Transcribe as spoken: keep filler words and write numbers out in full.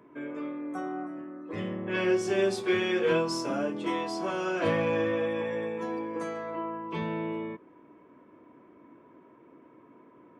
És esperança de Israel.